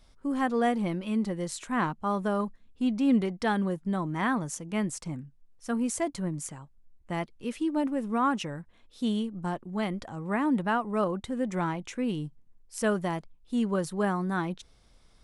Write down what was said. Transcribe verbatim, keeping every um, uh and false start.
who had led him into this trap, although he deemed it done with no malice against him. So he said to himself that if he went with Roger, he but went a roundabout road to the dry tree, so that he was well nigh